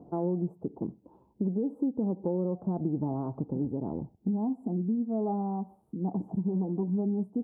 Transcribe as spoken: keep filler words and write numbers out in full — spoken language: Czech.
a logistiku. Kde si toho pol roka bývala, ako to vyzeralo? Ja som bývala na ostrove Lombok v meste,